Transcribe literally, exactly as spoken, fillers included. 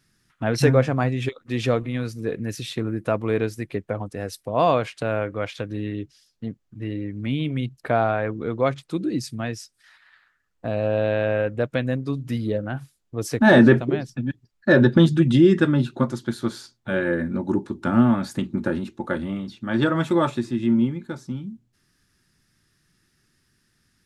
Mas você gosta Hum. mais de, jo- de joguinhos de- nesse estilo de tabuleiros de quê? Pergunta e resposta? Gosta de, de, de mímica? Eu, eu gosto de tudo isso, mas é, dependendo do dia, né? Você É, curte também? depois, é, depende do dia e também de quantas pessoas é, no grupo estão, se tem muita gente, pouca gente. Mas geralmente eu gosto desses de mímica, assim.